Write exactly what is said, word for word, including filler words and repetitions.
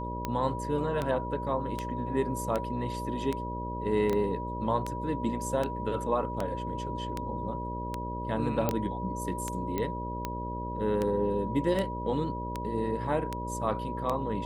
mantığına ve hayatta kalma içgüdülerini sakinleştirecek e, mantıklı ve bilimsel datalar paylaşmaya çalışırdım onunla. Kendini hmm. daha da güvenli hissetsin diye. E, bir de onun e, her sakin kalmayışı